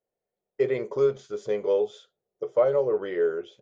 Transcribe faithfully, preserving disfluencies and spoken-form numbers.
It includes the singles "The Final Arrears"